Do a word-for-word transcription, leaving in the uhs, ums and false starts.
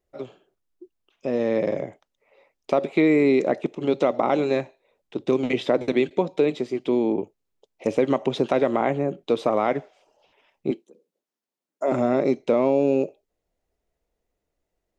É, sabe que aqui pro meu trabalho, né? Tu ter um mestrado é bem importante, assim, tu recebe uma porcentagem a mais, né, do teu salário. E- Aham, então,